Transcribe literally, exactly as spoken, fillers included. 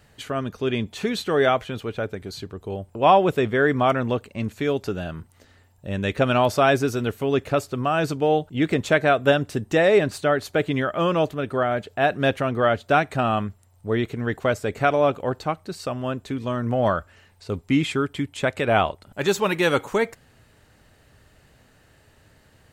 from, including two story options, which I think is super cool, all with a very modern look and feel to them. And they come in all sizes, and they're fully customizable. You can check out them today and start speccing your own Ultimate Garage at metron garage dot com, where you can request a catalog or talk to someone to learn more. So be sure to check it out. I just want to give a quick